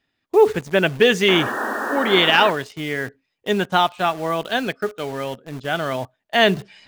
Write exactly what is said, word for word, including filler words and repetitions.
Whew, it's been a busy forty-eight hours here in the Top Shot world and the crypto world in general. And